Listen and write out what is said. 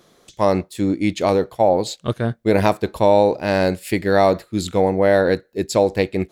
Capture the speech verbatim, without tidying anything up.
respond to each other calls. Okay. We're going to have to call and figure out who's going where. It, it's all taken